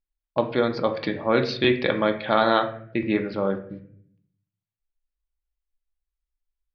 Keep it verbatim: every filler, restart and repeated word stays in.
ob wir uns auf den Holzweg der Amerikaner begeben sollten.